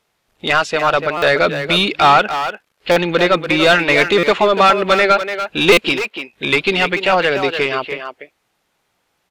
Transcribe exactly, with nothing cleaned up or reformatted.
यहाँ से हमारा बन जाएगा बी आर, क्या नहीं बनेगा, बी आर नेगेटिव के फॉर्म में बाहर बनेगा, लेकिन लेकिन यहाँ पे क्या हो जाएगा, देखिए यहाँ पे